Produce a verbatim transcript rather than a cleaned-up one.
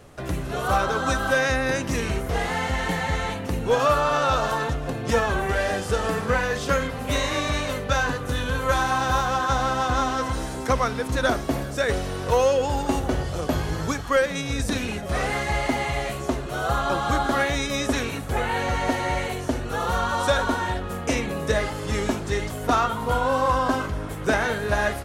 Father, we thank you. Oh, your resurrection gave back to us. Come on, lift it up. Say, oh, uh, we praise you. We praise you, Lord. Oh, we praise you. We praise you, Lord. Say, in death you did far more than life.